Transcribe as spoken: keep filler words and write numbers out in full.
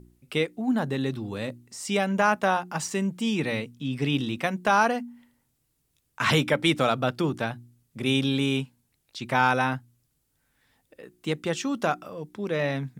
che una delle due sia andata a sentire i grilli cantare. Hai capito la battuta? Grilli, cicala. Ti è piaciuta oppure